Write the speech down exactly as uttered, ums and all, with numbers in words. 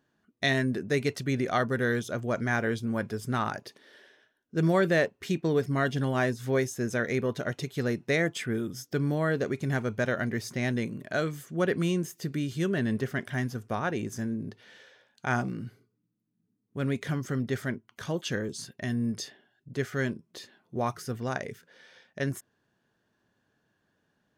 and they get to be the arbiters of what matters and what does not. The more that people with marginalized voices are able to articulate their truths, the more that we can have a better understanding of what it means to be human in different kinds of bodies. And um, when we come from different cultures and different walks of life. And